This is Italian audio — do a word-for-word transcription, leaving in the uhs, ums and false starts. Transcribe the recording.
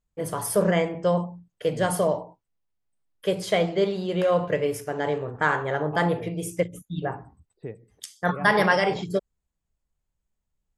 ne so, a Sorrento, che già so che c'è il delirio, preferisco andare in montagna. La montagna è più Ok, dispersiva. sì. La E montagna anche magari perché ci sono